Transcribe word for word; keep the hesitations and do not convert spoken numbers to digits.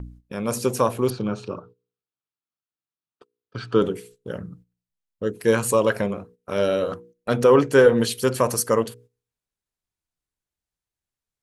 يعني الناس تدفع فلوس وناس لا. تختلف يعني. اوكي هسألك انا آه، انت قلت مش بتدفع تذكرته.